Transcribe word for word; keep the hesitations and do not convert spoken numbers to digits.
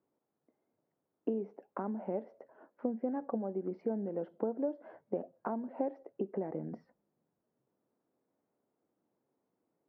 East Amherst funciona como división de los pueblos de Amherst y Clarence.